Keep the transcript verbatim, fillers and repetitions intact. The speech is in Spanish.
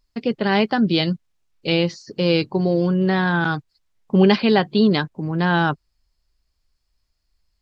que trae también es eh, como una, como una gelatina, como una